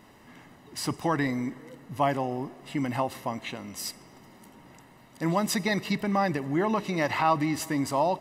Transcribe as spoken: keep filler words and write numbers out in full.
supporting vital human health functions. And once again, keep in mind that we're looking at how these things all